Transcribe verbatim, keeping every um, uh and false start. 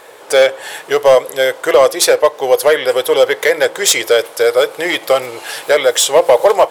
Juba külad ise pakuvad välja või tuleb ikka enne küsida, et nüüd on jälle üks vaba kolmapäev.